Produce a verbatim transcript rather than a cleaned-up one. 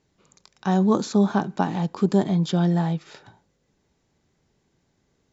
I worked so hard but I couldn't enjoy life